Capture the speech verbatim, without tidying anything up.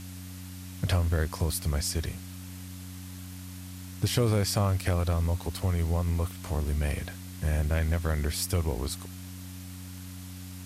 a town very close to my city. The shows I saw in Caledon Local twenty-one looked poorly made, and I never understood what was